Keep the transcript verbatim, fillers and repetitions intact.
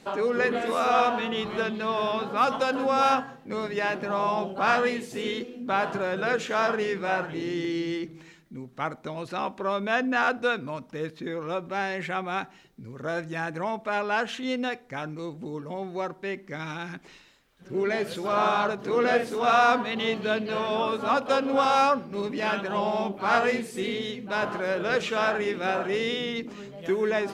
Tous les soirs, bénis de nos entonnoirs, nous viendrons par ici battre le charivari. Nous partons en promenade, monter sur le Benjamin. Nous reviendrons par la Chine, car nous voulons voir Pékin. Tous les soirs, tous les soirs, bénis de nos entonnoirs, nous viendrons par ici battre le charivari. Tous les